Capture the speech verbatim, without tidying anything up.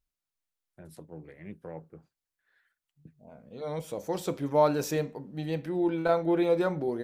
senza problemi proprio. Eh, io non so, forse ho più voglia sempre, mi viene più l'angurino di hamburger